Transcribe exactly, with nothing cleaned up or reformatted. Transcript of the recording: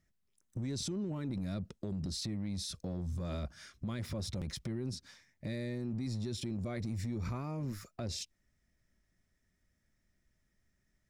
We are soon winding up on the series of uh, My First Time Experience, and this is just to invite, if you have a